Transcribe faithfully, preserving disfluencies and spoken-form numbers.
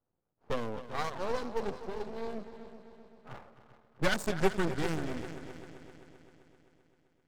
So uh, all I'm going to show you, that's a different game.